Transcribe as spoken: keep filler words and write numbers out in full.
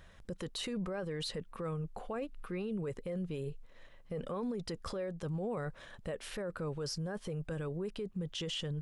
But the two brothers had grown quite green with envy, and only declared the more that Ferko was nothing but a wicked magician